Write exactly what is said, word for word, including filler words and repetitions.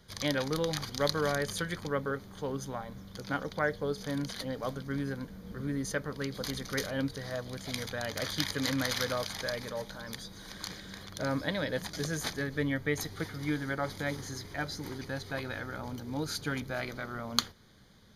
and a little rubberized surgical rubber clothesline. Does not require clothespins, and I'll review them, review these separately, but these are great items to have within your bag. I keep them in my Red Ox bag at all times. Um, anyway, that's, this has been your basic quick review of the Red Ox bag. This is absolutely the best bag I've ever owned, the most sturdy bag I've ever owned.